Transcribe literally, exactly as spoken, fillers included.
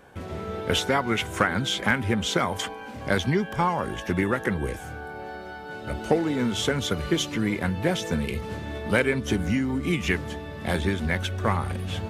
established France and himself as new powers to be reckoned with. Napoleon's sense of history and destiny led him to view Egypt as his next prize.